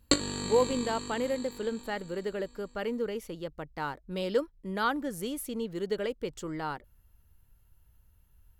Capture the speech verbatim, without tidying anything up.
கோவிந்தா பன்னிரண்டு ஃபிலிம்பேர் விருதுகளுக்கு பரிந்துரை செய்யப்பட்டார், மேலும் நான்கு ஜீ சினி விருதுகளைப் பெற்றுள்ளார்.